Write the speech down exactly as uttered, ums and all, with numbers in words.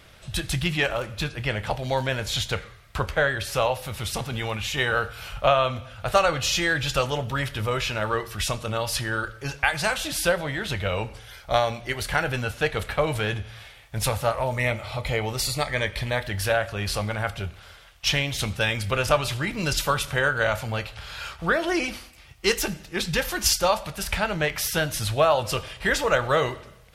to, to give you, a, just, again, a couple more minutes just to prepare yourself if there's something you want to share. Um, I thought I would share just a little brief devotion I wrote for something else here. It was actually several years ago. Um, it was kind of in the thick of COVID. And so I thought, oh man, okay, well this is not going to connect exactly, so I'm going to have to change some things. But as I was reading this first paragraph, I'm like, really? It's a, there's different stuff, but this kind of makes sense as well. And so here's what I wrote.